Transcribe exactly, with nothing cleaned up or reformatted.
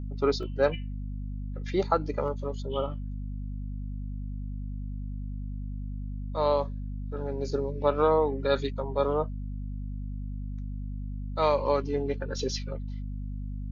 توريس قدام، كان في حد كمان في نص الملعب. اه فيرمين نزل من بره وجافي كان بره. اه اه ديونج كان اساسي فعلا.